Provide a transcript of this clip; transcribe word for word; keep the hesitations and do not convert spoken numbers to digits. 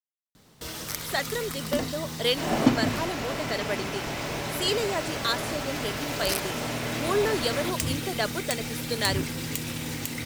సత్రం దిబ్బెంలో రెండు మూడు వరహాల మూట కనబడింది. శీలయాజి ఆశ్చర్యం రెట్టింపైంది. ఊళ్ళో ఎవరో ఇంత డబ్బు తనకిస్తున్నారు.